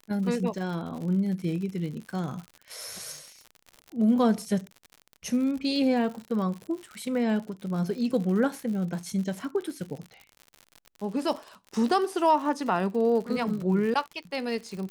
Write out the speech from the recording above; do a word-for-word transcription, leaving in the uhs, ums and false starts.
아 근데 그래서 진짜 언니한테 얘기 들으니까 뭔가 진짜 준비해야 할 것도 많고 조심해야 할 것도 많아서 이거 몰랐으면 나 진짜 사고 쳤을 것 같아. 어 그래서 부담스러워하지 말고 그냥 음음음. 몰랐기 때문에 지금